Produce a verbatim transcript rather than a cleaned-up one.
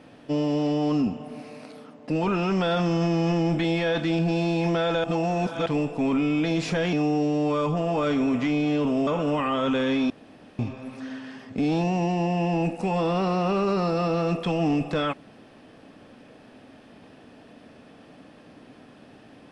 قل من بيده ملكوت كل شيء وهو يجير عليه إن كنتم تعلمون